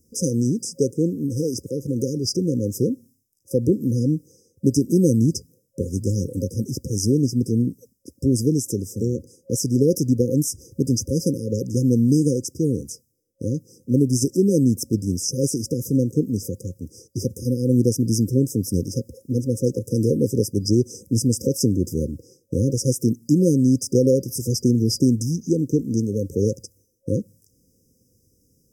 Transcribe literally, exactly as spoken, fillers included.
Upper-Need der Kunden, hey, ich brauche eine geile Stimme in meinem Film, verbunden haben mit dem Inner-Need, boah, wie geil. Und da kann ich persönlich mit dem Bruce Willis Telefon, weißt du, die Leute, die bei uns mit den Sprechern arbeiten, die haben eine mega Experience. Ja? Und wenn du diese Inner-Needs bedienst, scheiße, ich darf für meinen Kunden nicht verkacken. Ich habe keine Ahnung, wie das mit diesem Ton funktioniert. Ich habe manchmal vielleicht auch kein Geld mehr für das Budget und es muss trotzdem gut werden. Ja? Das heißt, den Inner-Need der Leute zu verstehen, wo stehen die ihrem Kunden gegenüber im Projekt. Ja?